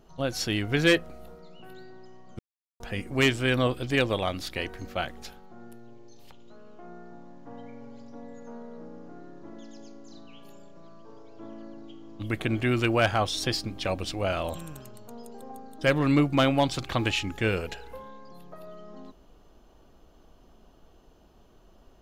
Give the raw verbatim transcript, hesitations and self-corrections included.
Let's see, visit with the, the other landscape, in fact. We can do the warehouse assistant job as well. So everyone remove my unwanted condition. Good.